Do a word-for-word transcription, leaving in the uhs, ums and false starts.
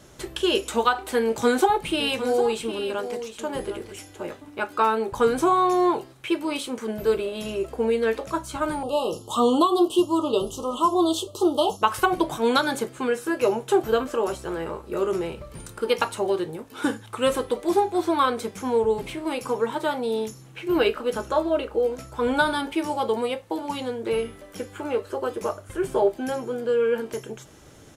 특히 저 같은 건성 피부이신 분들한테 추천해드리고 싶어요. 약간 건성 피부이신 분들이 고민을 똑같이 하는 게 광나는 피부를 연출을 하고는 싶은데 막상 또 광나는 제품을 쓰기 엄청 부담스러워 하시잖아요, 여름에. 그게 딱 저거든요. 그래서 또 뽀송뽀송한 제품으로 피부 메이크업을 하자니 피부 메이크업이 다 떠버리고 광나는 피부가 너무 예뻐 보이는데 제품이 없어가지고 쓸 수 없는 분들한테 좀 추천